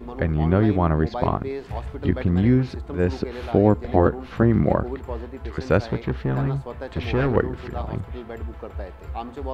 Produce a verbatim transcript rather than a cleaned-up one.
and you know you want to respond, you can use this four-port framework to assess what you're feeling, to share what you're feeling,